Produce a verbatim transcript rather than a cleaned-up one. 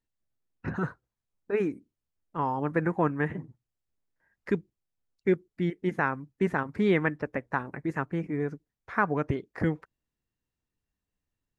เฮ้ยอ๋อมันเป็นทุกคนไหมคือคือปีปีสามปีสามพี่มันจะแตกต่างนะปีสามพี่คือภาพปกติคือ